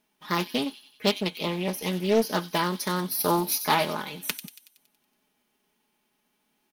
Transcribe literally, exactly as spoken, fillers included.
hiking, picnic areas, and views of downtown Seoul skylines.